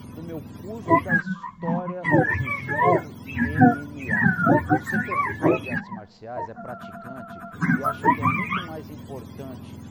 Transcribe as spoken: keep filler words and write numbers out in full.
do meu curso da História do M M A. Você que é professor de artes marciais, é praticante e acha que é muito mais importante